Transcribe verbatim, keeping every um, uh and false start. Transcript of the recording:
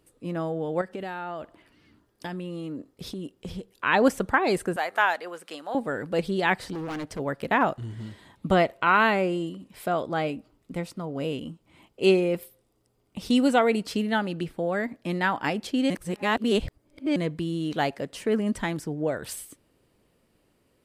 you know, we'll work it out. I mean, he, he I was surprised because I thought it was game over, but he actually wanted to work it out. Mm-hmm. But I felt like there's no way. If he was already cheating on me before and now I cheated, it's gotta be, gonna be like a trillion times worse.